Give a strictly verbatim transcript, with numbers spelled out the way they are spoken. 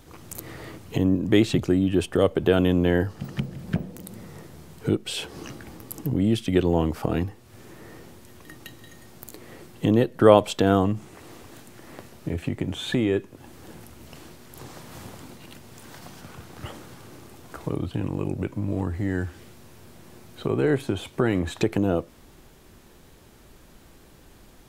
And basically you just drop it down in there. Oops, we used to get along fine. And it drops down, if you can see it. Close in a little bit more here. So there's the spring sticking up.